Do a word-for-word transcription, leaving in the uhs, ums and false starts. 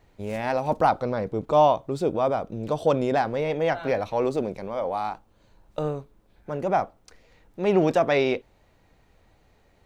เงี้ยแล้วพอปรับกันใหม่ปุ๊บก็รู้สึกว่าแบบก็คนนี้แหละไม่ไม่อยากเปลี่ยนแล้วเขารู้สึกเหมือนกันว่าแบบว่าเออมันก็แบบไม่รู้จะไป